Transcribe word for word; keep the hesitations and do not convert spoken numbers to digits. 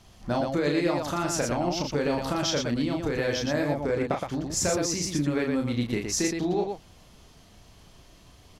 Ben, on peut aller en train à Sallanches, on peut aller en train à Chamonix, on peut aller à Genève, on peut aller partout. Ça aussi, c'est une nouvelle mobilité. C'est pour